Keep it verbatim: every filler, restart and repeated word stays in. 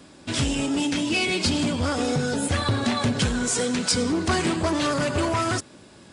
Kimin yarjewa, kin san tun farkon haduwa.